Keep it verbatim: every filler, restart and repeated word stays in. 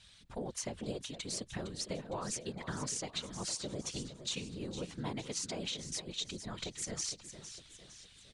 Ports have led you to suppose there was in our section hostility to you with manifestations which did not exist.